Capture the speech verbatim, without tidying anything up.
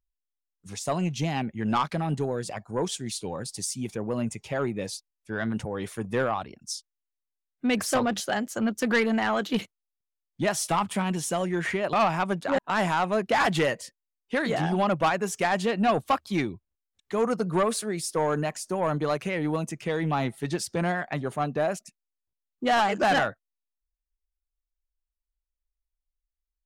If you're selling a jam, you're knocking on doors at grocery stores to see if they're willing to carry this for your inventory for their audience. Makes so, so much sense. And it's a great analogy. Yeah. Stop trying to sell your shit. Oh, I have a, yeah. I have a gadget. Here, yeah. do you want to buy this gadget? No, fuck you. Go to the grocery store next door and be like, hey, are you willing to carry my fidget spinner at your front desk? Yeah. Better.